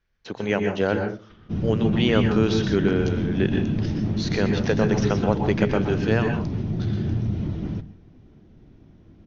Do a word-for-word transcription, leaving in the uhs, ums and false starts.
Seconde Guerre mondiale. On oublie un peu ce que le, le ce qu'un dictateur d'extrême droite est capable de faire.